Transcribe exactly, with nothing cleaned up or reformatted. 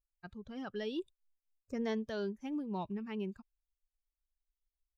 thu thuế hợp lý. Cho nên từ tháng mười một năm hai nghìn không trăm